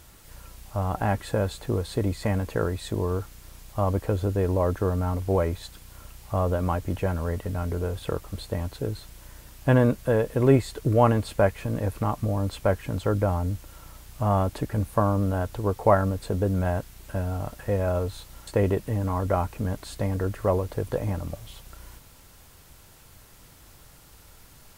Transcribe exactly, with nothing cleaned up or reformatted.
uh, access to a city sanitary sewer uh, because of the larger amount of waste uh, that might be generated under those circumstances. And in, uh, at least one inspection, if not more inspections, are done uh, to confirm that the requirements have been met uh, as stated in our document, standards relative to animals.